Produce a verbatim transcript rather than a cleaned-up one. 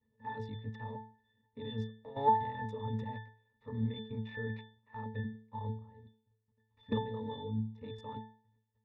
As you can tell, it is all hands on deck for making church happen online. Filming alone takes on